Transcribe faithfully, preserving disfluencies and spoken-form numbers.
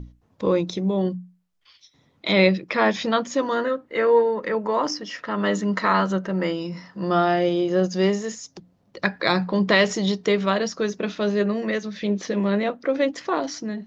Pô, e que bom. É, cara, final de semana eu, eu, eu gosto de ficar mais em casa também, mas às vezes a- acontece de ter várias coisas pra fazer num mesmo fim de semana e eu aproveito e faço, né?